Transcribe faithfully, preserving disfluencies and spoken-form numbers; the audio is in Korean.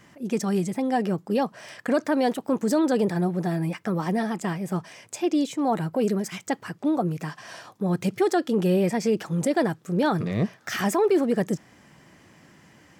이게 저희 이제 생각이었고요. 그렇다면 조금 부정적인 단어보다는 약간 완화하자 해서 체리 슈머라고 이름을 살짝 바꾼 겁니다. 뭐 대표적인 게 사실 경제가 나쁘면 네. 가성비 소비가 뜻